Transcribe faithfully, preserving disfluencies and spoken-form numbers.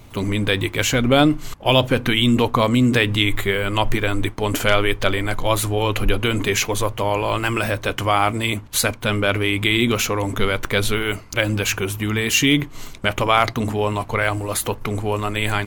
mindegyik esetben. Alapvető indoka mindegyik napirendi pont felvételének az volt, hogy a döntéshozatallal nem lehetett várni szeptember végéig, a soron következő rendes közgyűlésig, mert ha vártunk volna, akkor elmulasztottunk volna néhány